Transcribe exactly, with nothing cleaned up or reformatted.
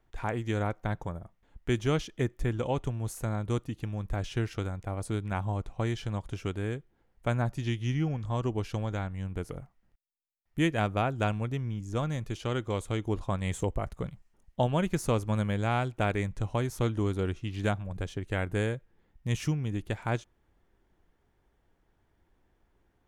تایید یا رد نکنم. به جاش اطلاعات و مستنداتی که منتشر شدن توسط نهادهای شناخته شده و نتیجه گیری اونها رو با شما در میون بذارم. بیایید اول در مورد میزان انتشار گازهای گلخانه‌ای صحبت کنیم. آماری که سازمان ملل در انتهای سال دو هزار و هجده منتشر کرده نشون میده که حجم